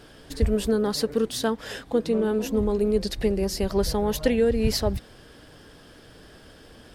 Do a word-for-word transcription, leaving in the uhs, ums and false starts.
Em termos na nossa produção, continuamos numa linha de dependência em relação ao exterior e isso, obviamente,